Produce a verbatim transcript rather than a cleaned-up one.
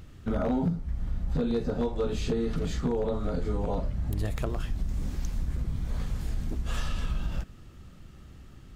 المعروف فليتفضل الشيخ مشكورا مأجورا. جزاك الله خير.